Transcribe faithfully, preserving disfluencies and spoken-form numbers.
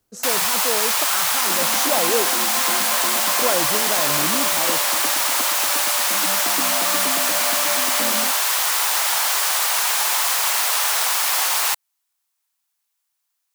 色它作为大汉的校尉，率军在临台